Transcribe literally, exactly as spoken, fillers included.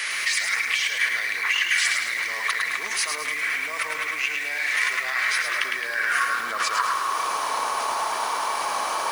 Z trzech najlepszych z danego okręgu stanowi nową drużynę, która startuje w nocy.